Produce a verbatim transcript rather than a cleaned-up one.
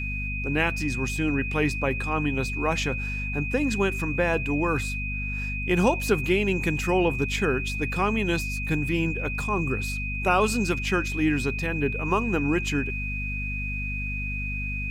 The Nazis were soon replaced by communist Russia, and things went from bad to worse. In hopes of gaining control of the church, the communists convened a congress. Thousands of church leaders attended, among them Richard.